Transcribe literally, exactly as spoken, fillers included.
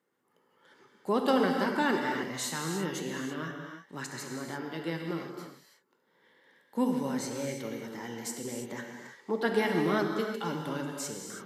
Kotona takan ääressä on myös ihanaa, vastasi Madame de Guermantes. Courvoisiers olivat ällistyneitä, mutta Guermantit antoivat siunauksen.